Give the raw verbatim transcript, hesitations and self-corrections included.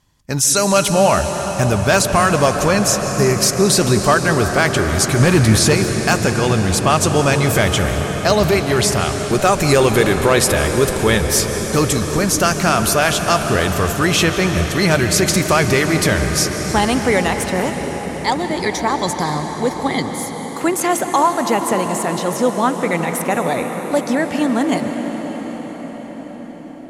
and so much more. And the best part about Quince, they exclusively partner with factories committed to safe, ethical, and responsible manufacturing. Elevate your style without the elevated price tag with Quince. Go to quince.com slash upgrade for free shipping and three sixty-five day returns. Planning for your next trip? Elevate your travel style with Quince. Quince has all the jet-setting essentials you'll want for your next getaway, like European linen,